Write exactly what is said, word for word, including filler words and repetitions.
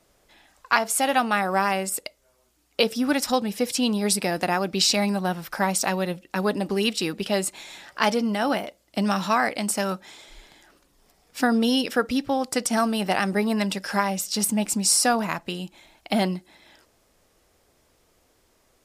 I've said it on my Arise. If you would have told me fifteen years ago that I would be sharing the love of Christ, I would have, I wouldn't have believed you because I didn't know it in my heart. And so for me, for people to tell me that I'm bringing them to Christ just makes me so happy. And